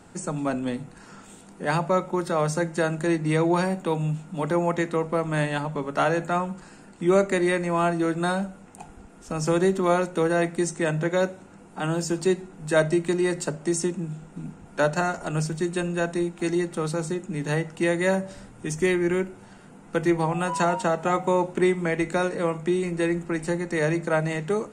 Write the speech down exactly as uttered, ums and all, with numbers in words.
इस संबंध में यहाँ पर कुछ आवश्यक जानकारी दिया हुआ है, तो मोटे मोटे तौर पर मैं यहाँ पर बता देता हूँ। युवा करियर निर्माण योजना संशोधित वर्ष दो हज़ार इक्कीस के अंतर्गत अनुसूचित जाति के लिए छत्तीस सीट तथा अनुसूचित जनजाति के लिए चौसठ सीट निर्धारित किया गया। इसके विरुद्ध प्रतिभावान छात्र छात्राओं को प्री मेडिकल एवं प्री इंजीनियरिंग परीक्षा की तैयारी कराने हेतु